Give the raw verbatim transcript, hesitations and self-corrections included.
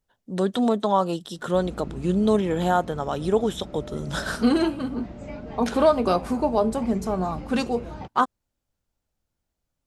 멀뚱멀뚱하게 있기 그러니까 뭐 윷놀이를 해야 되나 막 이러고 있었거든. 아, 그러니까요. 그거 완전 괜찮아. 그리고